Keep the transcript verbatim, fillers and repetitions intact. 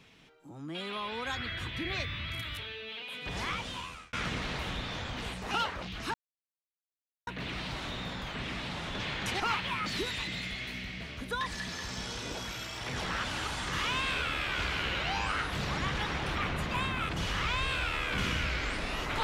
おめえはオラに勝てねえ。行くぞ。